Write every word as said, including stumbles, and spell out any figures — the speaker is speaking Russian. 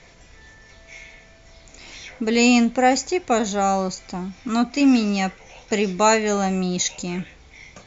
Блин, прости пожалуйста, но ты меня прибавила мишки.